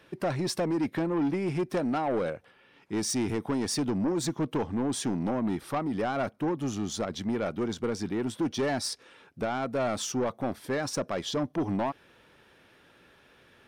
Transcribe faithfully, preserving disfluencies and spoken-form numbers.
guitarrista americano Lee Ritenour. Esse reconhecido músico tornou-se um nome familiar a todos os admiradores brasileiros do jazz, dada a sua confessa paixão por nós.